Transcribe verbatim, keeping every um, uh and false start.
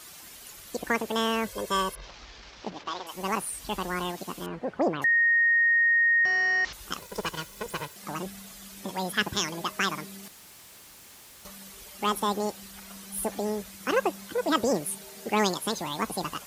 Keep the quantum for now, then tap. Ooh, we've got a lot of purified water, we'll keep that for now. Ooh, Queen Marley. Alright, we'll keep that for now. That's not worth eleven. And it weighs half a pound, and we've got five of them. Brad stag meat, silk bean. I don't know if, I don't know if we have beans growing at Sanctuary. We'll have to see about that.